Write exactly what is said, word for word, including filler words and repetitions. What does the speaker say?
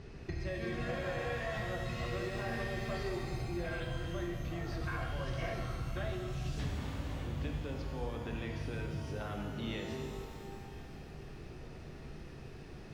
Difference for the Lexus um, E S.